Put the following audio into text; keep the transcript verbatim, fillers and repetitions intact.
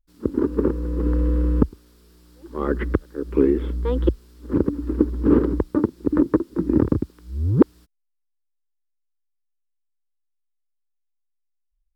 Marge Becker, please. Thank you.